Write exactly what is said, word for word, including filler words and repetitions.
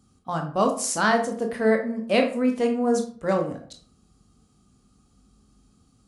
On both sides of the curtain, everything was brilliant.